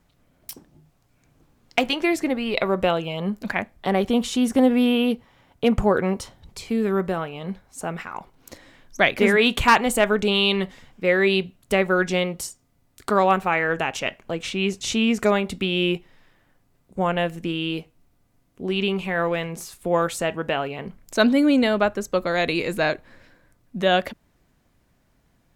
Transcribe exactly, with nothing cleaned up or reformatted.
I think there's going to be a rebellion. Okay. And I think she's going to be important to the rebellion somehow. Right. Very Katniss Everdeen, very Divergent, Girl on Fire, that shit. Like, she's she's going to be one of the leading heroines for said rebellion. Something we know about this book already is that the